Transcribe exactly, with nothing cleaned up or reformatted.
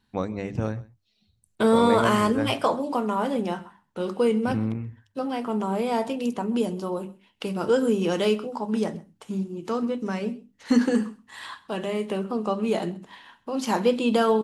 mỗi ngày thôi. Ờ, Còn Lan Anh à thì lúc sao? nãy cậu cũng có nói rồi nhở? Tớ quên mất. Ừ. Lúc nãy còn nói à, thích đi tắm biển rồi. Kể cả ước gì ở đây cũng có biển thì tốt biết mấy. Ở đây tớ không có biển, cũng chả biết đi đâu.